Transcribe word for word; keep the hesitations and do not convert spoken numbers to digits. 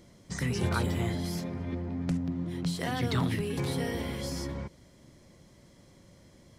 Gonna see if I can. If you don't.